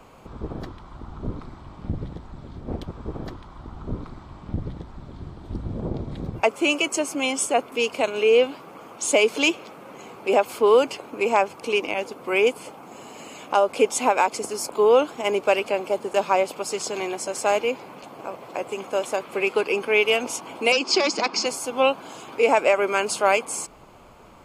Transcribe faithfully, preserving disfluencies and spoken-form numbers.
I think it just means that we can live safely. We have food, we have clean air to breathe. Our kids have access to school. Anybody can get to the highest position in a society. I think those are pretty good ingredients. Nature is accessible. We have every man's rights.